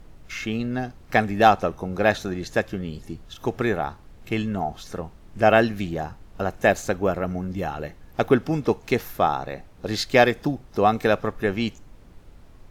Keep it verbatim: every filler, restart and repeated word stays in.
Sheen, candidato al Congresso degli Stati Uniti, scoprirà che il nostro darà il via alla terza guerra mondiale. A quel punto che fare? Rischiare tutto, anche la propria vita,